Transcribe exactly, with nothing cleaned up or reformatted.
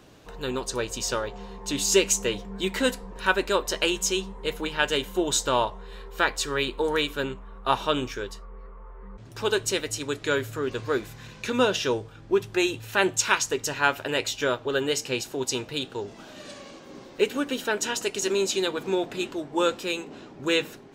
No, not to eighty, sorry. To sixty. You could have it go up to eighty if we had a four star factory, or even one hundred. Productivity would go through the roof. Commercial would be fantastic to have an extra, well in this case fourteen people. It would be fantastic because it means, you know, with more people working with